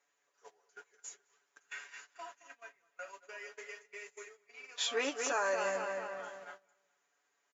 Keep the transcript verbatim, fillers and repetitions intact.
Швейцария